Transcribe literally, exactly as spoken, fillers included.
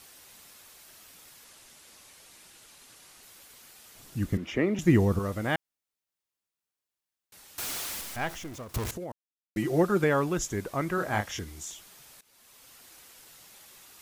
You can change the order of an action. Actions are performed in the order they are listed under Actions.